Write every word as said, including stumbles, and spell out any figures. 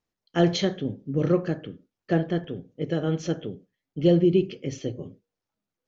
Altxatu, borrokatu, kantatu eta dantzatu, geldirik ez egon.